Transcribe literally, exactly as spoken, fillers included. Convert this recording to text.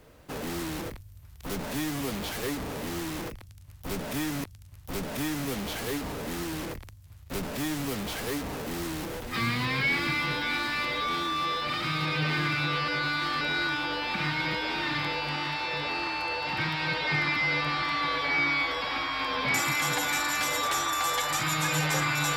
The demons hate you. The demons, the demons hate you. The demons hate you.